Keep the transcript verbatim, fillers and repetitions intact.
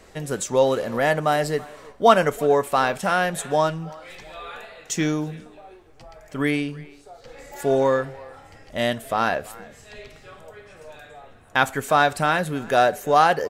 Let's roll it and randomize it. One and a four, five times. One, two, three, four, and five. After five times, we've got Fuad